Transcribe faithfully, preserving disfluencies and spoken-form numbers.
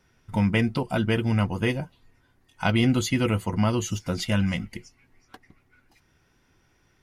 El convento alberga una bodega, habiendo sido reformado sustancialmente.